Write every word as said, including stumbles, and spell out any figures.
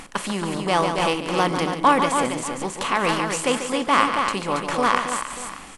A few well-paid London artisans will carry you safely back to your class.